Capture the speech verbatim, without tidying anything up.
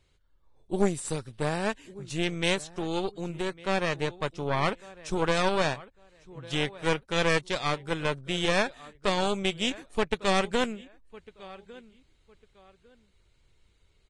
होई सकदा है जे मैं स्टोव उंदे घरै दे पचवाड़ छोड़ेआ होऐ। जेकर घरै च अग्ग लगदी ऐ तां ओह् मिगी फटकारगन।